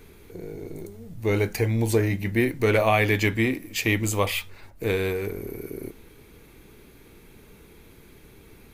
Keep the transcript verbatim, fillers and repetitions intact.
böyle Temmuz ayı gibi böyle ailece bir şeyimiz var. Ee,